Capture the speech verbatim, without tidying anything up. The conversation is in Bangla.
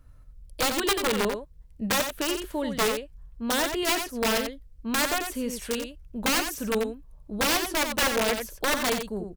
এগুলি হল the faithful day, martyrs world, mother's history, gods room, words of the words O haiku.